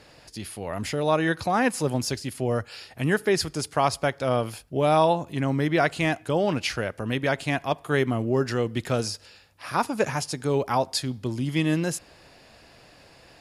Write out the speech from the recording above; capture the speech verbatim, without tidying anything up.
sixty-four. I'm sure a lot of your clients live on sixty-four, and you're faced with this prospect of, well, you know, maybe I can't go on a trip, or maybe I can't upgrade my wardrobe because half of it has to go out to believing in this.